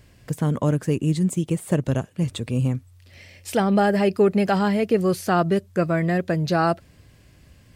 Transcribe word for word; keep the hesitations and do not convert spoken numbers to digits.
किसान और अक्सई एजेंसी के सरबराह रह चुके हैं। इस्लामाबाद हाई कोर्ट ने कहा है कि वो साबिक गवर्नर पंजाब